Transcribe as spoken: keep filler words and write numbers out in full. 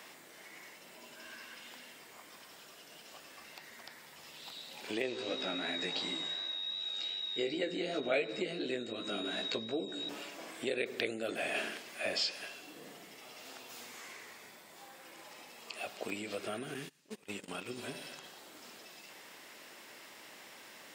Length बताना है। देखिए एरिया दिया है, वाइड दिया है, लेंथ बताना है। तो बोर्ड ये रेक्टेंगल है ऐसे, आपको ये बताना है और ये मालूम है।